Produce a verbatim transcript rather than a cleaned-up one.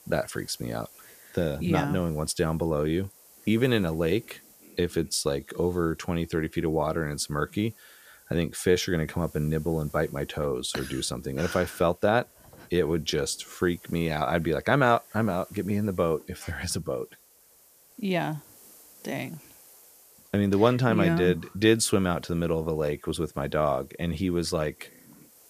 that freaks me out. The yeah. not knowing what's down below you. Even in a lake, if it's like over twenty, thirty feet of water and it's murky, I think fish are going to come up and nibble and bite my toes or do something. And if I felt that, it would just freak me out. I'd be like, I'm out. I'm out. Get me in the boat if there is a boat. Yeah. Dang. I mean, the one time yeah. I did did swim out to the middle of a lake was with my dog. And he was like,